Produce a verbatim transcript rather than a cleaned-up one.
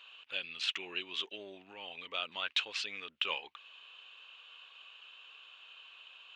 Then the story was all wrong about my tossing the dog.